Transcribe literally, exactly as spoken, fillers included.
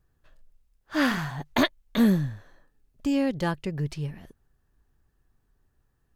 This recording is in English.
Dear Doctor Gutierrez,